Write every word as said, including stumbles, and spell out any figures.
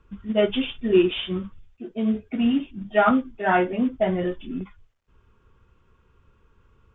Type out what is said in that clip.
legislation to increase drunk driving penalties.